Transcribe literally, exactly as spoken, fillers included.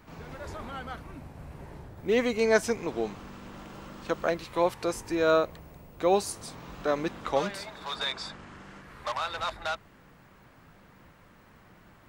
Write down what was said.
Sollen wir das nochmal machen? Nee, wir gehen jetzt hinten rum. Ich habe eigentlich gehofft, dass der Ghost da mitkommt. Info sechs. Normale Waffen ab.